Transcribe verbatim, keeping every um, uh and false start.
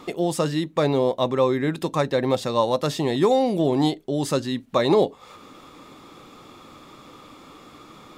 大さじいっぱいの油を入れると書いてありましたが、私にはよんごうに大さじいっぱいの